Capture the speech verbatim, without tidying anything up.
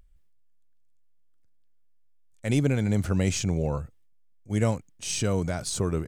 And even in an information war, we don't show that sort of